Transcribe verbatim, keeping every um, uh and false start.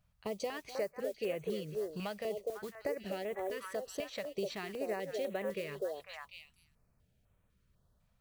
अजातशत्रु के अधीन मगध उत्तर भारत का सबसे शक्तिशाली राज्य बन गया।